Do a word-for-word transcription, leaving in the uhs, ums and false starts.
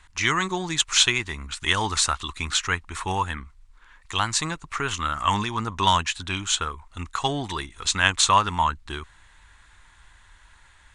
During all these proceedings the elder sat looking straight before him, glancing at the prisoner only when obliged to do so, and coldly as an outsider might do.